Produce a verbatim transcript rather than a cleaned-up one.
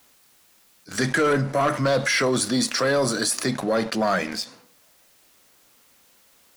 The current park map shows these trails as thick white lines.